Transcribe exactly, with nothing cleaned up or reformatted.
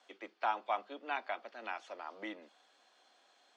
ติดตามความคืบหน้าการพัฒนาสนามบิน